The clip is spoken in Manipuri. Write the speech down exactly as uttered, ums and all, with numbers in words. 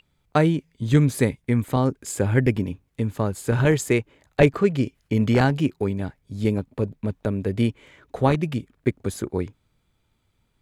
ꯑꯩ ꯌꯨꯝꯁꯦ ꯏꯝꯐꯥꯜ ꯁꯍꯔꯗꯒꯤꯅꯤ ꯏꯝꯐꯥꯜ ꯁꯍꯔꯁꯦ ꯑꯩꯈꯣꯏꯒꯤ ꯏꯟꯗꯤꯌꯥꯒꯤ ꯑꯣꯏꯅ ꯌꯦꯡꯉꯛꯄ ꯃꯇꯝꯗꯗꯤ ꯈ꯭ꯋꯥꯏꯗꯒꯤ ꯄꯤꯛꯄꯁꯨ ꯑꯣꯏ꯫